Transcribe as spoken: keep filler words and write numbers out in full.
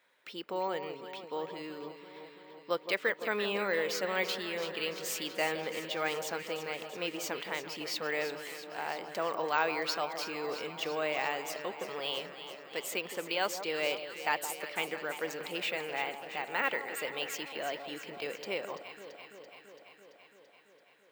people and people who look different from you or similar to you, and getting to see them enjoying something that maybe sometimes you sort of uh, don't allow yourself to enjoy as openly. But seeing somebody else do it, that's the kind of representation that, that matters. It makes you feel like you can do it too.